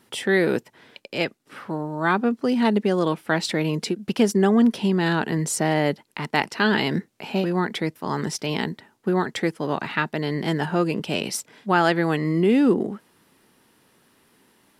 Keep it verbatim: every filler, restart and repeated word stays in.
truth, it probably had to be a little frustrating too, because no one came out and said at that time, hey, we weren't truthful on the stand. We weren't truthful about what happened in, in the Hogan case. While everyone knew